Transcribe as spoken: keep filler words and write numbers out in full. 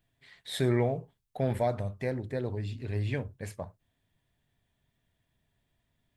selon qu'on va dans telle ou telle régi- région, n'est-ce pas?